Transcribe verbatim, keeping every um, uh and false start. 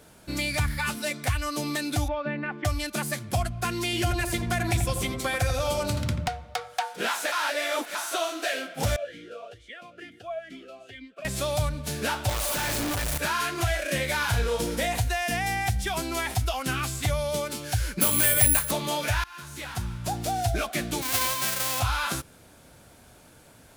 Migajas de canon, un mendrugo de nación, mientras exportan millones sin permiso, sin perdón. Las aleucas son del pueblo, siempre pueblo, siempre son. La posta es nuestra, no es regalo, es derecho, no es donación. No me vendas como gracia lo que tú me robas.